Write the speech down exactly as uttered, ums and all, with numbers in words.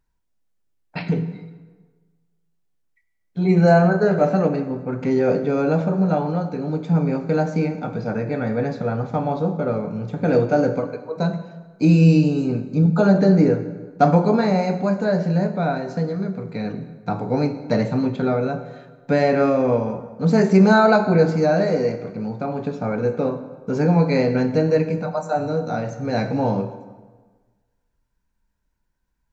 Literalmente me pasa lo mismo, porque yo, yo la Fórmula uno tengo muchos amigos que la siguen, a pesar de que no hay venezolanos famosos, pero muchos que les gusta el deporte como tal, y, y nunca lo he entendido. Tampoco me he puesto a decirles para enséñame, porque tampoco me interesa mucho, la verdad, pero no sé, sí me ha dado la curiosidad de, de- porque me gusta mucho saber de todo. Entonces, como que no entender qué está pasando, a veces me da como